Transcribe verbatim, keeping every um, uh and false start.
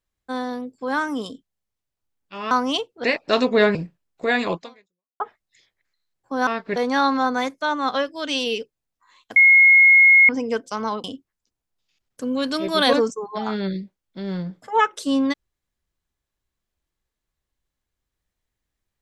음, 고양이. 아, 고양이? 왜 그래? 나도 고양이. 고양이 어떤 게 좋아? 고양이? 아, 그래. 왜냐하면 일단은 얼굴이 약간 생겼잖아. 얼굴이. 대부분? 둥글둥글해서 좋아. 음, 음. 코가 긴